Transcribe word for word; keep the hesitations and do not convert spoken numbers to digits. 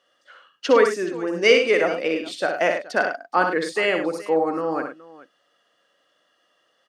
choices when they get of age to, to understand what's going on.